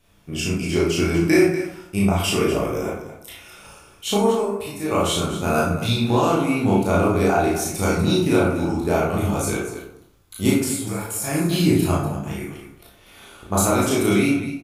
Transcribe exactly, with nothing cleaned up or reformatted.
ایشون ایجاد شده بوده، این بخش رو ادامه بدم. شما رو پیتر آشنا می‌کنم، بیماری مبتلا به الکسیتامین که در گروه درمانی حاضر بود. یک صورت سنگی تمام عیاری. مثلا چطوری؟